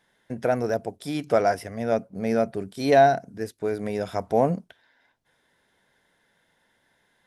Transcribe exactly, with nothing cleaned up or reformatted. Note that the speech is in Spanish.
entrando de a poquito al Asia. Me he ido a, me he ido a Turquía, después me he ido a Japón.